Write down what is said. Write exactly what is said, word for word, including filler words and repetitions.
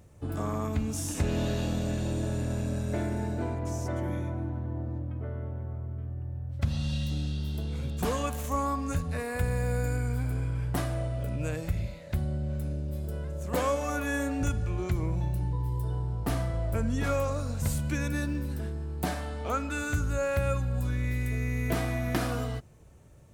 On Sixth Street, pull it from the air, and they throw it into bloom, and you're spinning under their